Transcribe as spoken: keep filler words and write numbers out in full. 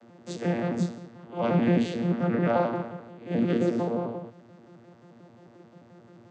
stands one nation under God, indivisible,